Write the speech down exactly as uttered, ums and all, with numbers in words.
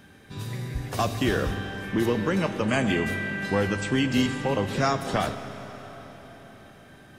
Up here, we will bring up the menu, where the three D photo CapCut.